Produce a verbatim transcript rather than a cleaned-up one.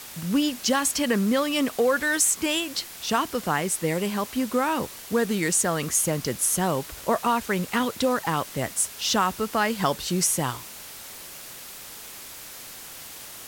We just hit a million orders stage? Shopify's there to help you grow. Whether you're selling scented soap or offering outdoor outfits, Shopify helps you sell.